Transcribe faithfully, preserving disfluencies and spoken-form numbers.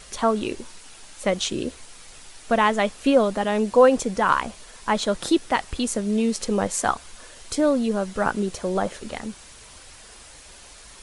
tell you," said she, "but as I feel that I am going to die, I shall keep that piece of news to myself, till you have brought me to life again."